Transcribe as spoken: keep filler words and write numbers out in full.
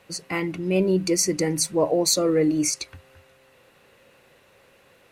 And many dissidents were also released.